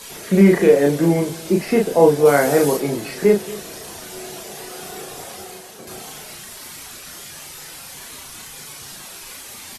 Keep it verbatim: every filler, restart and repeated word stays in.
vliegen en doen. Ik zit als het ware helemaal in die strip.